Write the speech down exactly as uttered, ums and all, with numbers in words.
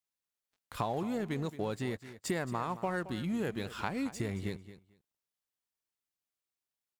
烤月饼的伙计见麻花比月饼还坚硬，